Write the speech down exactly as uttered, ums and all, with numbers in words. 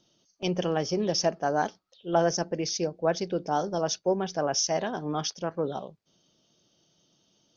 Entre la gent de certa edat, la desaparició quasi total de les pomes de la cera al nostre rodal.